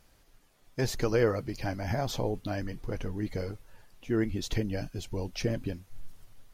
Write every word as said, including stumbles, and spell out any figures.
Escalera became a household name in Puerto Rico during his tenure as world champion.